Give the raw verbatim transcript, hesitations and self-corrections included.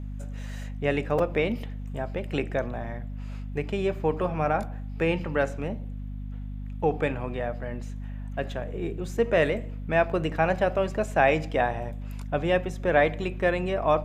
यह लिखा हुआ पेंट, यहाँ पे क्लिक करना है। देखिए ये फ़ोटो हमारा पेंट ब्रश में ओपन हो गया है फ्रेंड्स। अच्छा, उससे पहले मैं आपको दिखाना चाहता हूँ इसका साइज़ क्या है। अभी आप इस पर राइट क्लिक करेंगे और